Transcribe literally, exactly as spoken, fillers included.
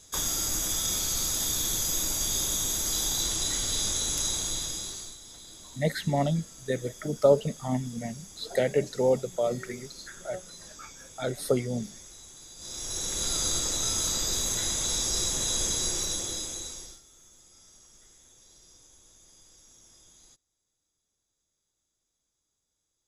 Next morning, there were two thousand armed men scattered throughout the palm trees at Al-Fayoum.